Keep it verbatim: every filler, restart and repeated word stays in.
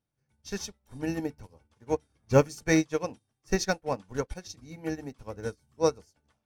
칠십구 밀리미터가 그리고 저비스 베이 지역은 세 시간 동안 무려 팔십이 밀리미터가 내려 쏟아졌습니다.